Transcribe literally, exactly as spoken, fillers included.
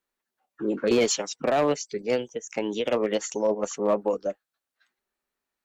Не боясь расправы, студенты скандировали слово «свобода».